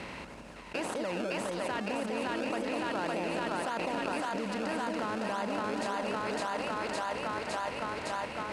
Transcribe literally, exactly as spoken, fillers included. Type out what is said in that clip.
ਇਸ ਲਈ ਸਾਡੀ ਸਾਡੀ ਵੱਡੀ ਸਾਡੀ ਸਾਡੀ ਡਿਜੀਟਲ ਦੁਕਾਨਦਾਰੀ